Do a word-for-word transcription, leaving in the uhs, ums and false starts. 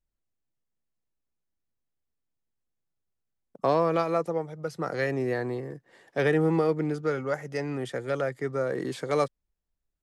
اه لا لا طبعا بحب اسمع اغاني يعني. اغاني مهمه قوي بالنسبه للواحد يعني انه يشغلها كده يشغلها.